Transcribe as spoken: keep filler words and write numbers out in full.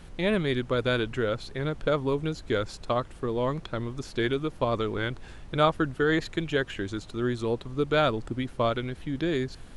Animated by that address, Anna Pavlovna's guests talked for a long time of the state of the fatherland, and offered various conjectures as to the result of the battle to be fought in a few days.